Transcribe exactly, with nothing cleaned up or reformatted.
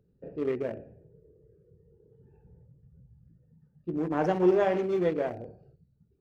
ते वेगळं आहे की माझा मुलगा आणि मी वेगळा आहे.